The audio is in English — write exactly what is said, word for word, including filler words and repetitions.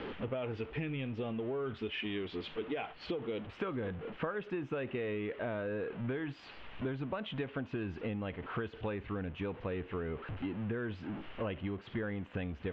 about his opinions on the words that she uses. But yeah, still good. Still good. First is like a uh, there's there's a bunch of differences in like a Chris playthrough and a Jill playthrough. There's like you experience things differently.